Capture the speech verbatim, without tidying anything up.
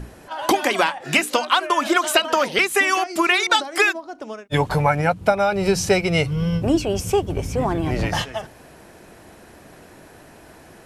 今回はゲスト安藤裕樹さんと平成をプレイバック。よく間に合ったな、にじゅっせいきに。にじゅういっせいきですよ、間に合った。